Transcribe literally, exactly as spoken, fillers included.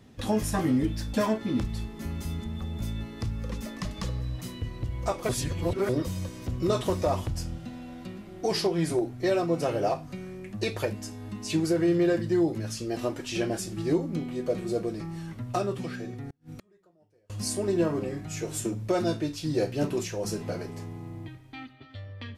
trente-cinq minutes, quarante minutes. Après, notre tarte au chorizo et à la mozzarella est prête. Si vous avez aimé la vidéo, merci de mettre un petit j'aime à cette vidéo. N'oubliez pas de vous abonner à notre chaîne. Tous les commentaires sont les bienvenus. Sur ce, bon appétit et à bientôt sur Recettes Pavettes.